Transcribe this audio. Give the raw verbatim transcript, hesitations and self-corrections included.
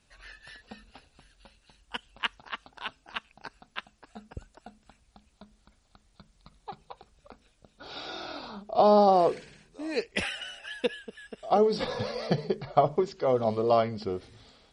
Uh, I was I was going on the lines of